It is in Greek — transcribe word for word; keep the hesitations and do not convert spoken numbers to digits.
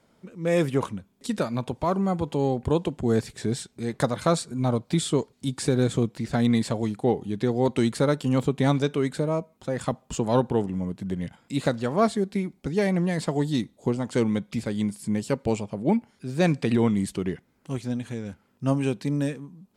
με έδιωχνε. Κοίτα, να το πάρουμε από το πρώτο που έθιξες. Ε, καταρχάς, να ρωτήσω, ήξερες ότι θα είναι εισαγωγικό? Γιατί εγώ το ήξερα και νιώθω ότι αν δεν το ήξερα θα είχα σοβαρό πρόβλημα με την ταινία. Είχα διαβάσει ότι, παιδιά, είναι μια εισαγωγή, χωρίς να ξέρουμε τι θα γίνει στη συνέχεια, πόσα θα βγουν. Δεν τελειώνει η ιστορία. Όχι, δεν είχα ιδέα. Νόμιζα ότι είναι